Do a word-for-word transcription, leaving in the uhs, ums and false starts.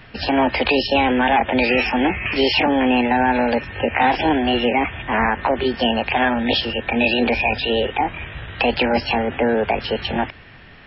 저는 두두시야 말았던 일에서는 지성문에 나와로 가슴 내지가 아 고비제네 그런 메시지 때문에 인도사지다 대조차도 다치지만